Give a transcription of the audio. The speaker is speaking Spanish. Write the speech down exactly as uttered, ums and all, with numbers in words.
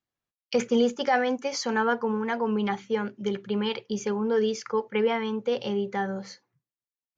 Estilísticamente sonaba como una combinación del primer y segundo disco previamente editados.